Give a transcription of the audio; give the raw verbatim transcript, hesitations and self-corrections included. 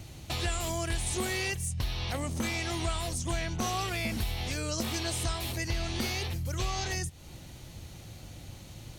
Down the streets, everything around scrambling. You're looking at something you need, but what is